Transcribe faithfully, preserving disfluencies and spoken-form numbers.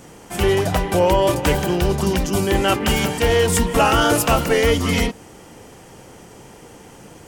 Apporte nous tout journée n'habiter sous place pas payer.